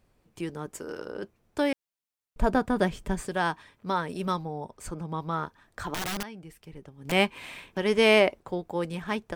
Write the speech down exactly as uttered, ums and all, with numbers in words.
っていうのはずっとただただひたすら、まあ今もそのまま変わらないんですけれどもね。それで高校に入った